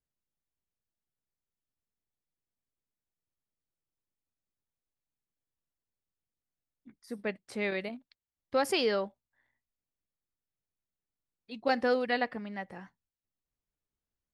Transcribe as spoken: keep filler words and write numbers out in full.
Súper chévere. ¿Tú has ido? ¿Y cuánto dura la caminata?